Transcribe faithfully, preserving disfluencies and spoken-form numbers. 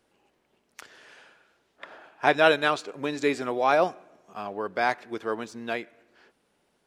I have not announced Wednesdays in a while. Uh, we're back with our Wednesday night